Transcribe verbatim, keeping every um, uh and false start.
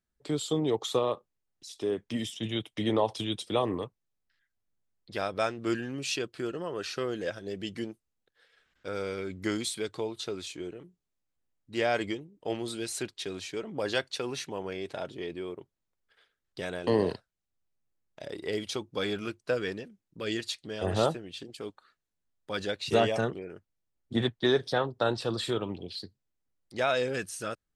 yapıyorsun yoksa işte bir üst vücut bir gün alt vücut falan mı? Ya ben bölünmüş yapıyorum ama şöyle hani bir gün e, göğüs ve kol çalışıyorum. Diğer gün omuz ve sırt çalışıyorum. Bacak çalışmamayı tercih ediyorum genelde. Hı. E, Ev çok bayırlıkta benim. Bayır çıkmaya Aha. alıştığım için çok bacak şey Zaten yapmıyorum. gidip gelirken ben çalışıyorum diyorsun. Ya evet, zaten